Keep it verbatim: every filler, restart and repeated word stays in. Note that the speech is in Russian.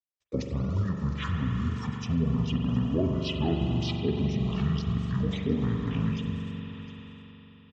Основные причины неинфекционных заболеваний связаны с образом жизни и условиями жизни.